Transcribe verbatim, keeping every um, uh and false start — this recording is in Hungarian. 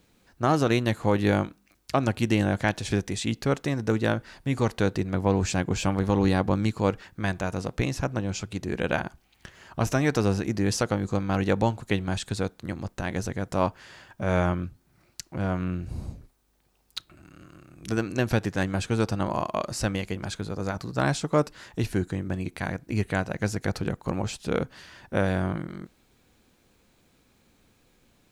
Na az a lényeg, hogy annak idején a kártyás fizetés így történt, de ugye mikor történt meg valóságosan, vagy valójában mikor ment át az a pénz, hát nagyon sok időre rá. Aztán jött az az időszak, amikor már ugye a bankok egymás között nyomották ezeket a um, um, de nem feltétlenül egymás között, hanem a, a személyek egymás között az átutalásokat. Egy főkönyvben írkálták ezeket, hogy akkor most uh, um,